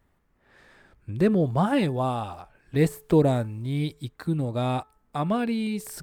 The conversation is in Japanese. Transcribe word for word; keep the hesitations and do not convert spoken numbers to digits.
でも前はレストランに行くのがあまり好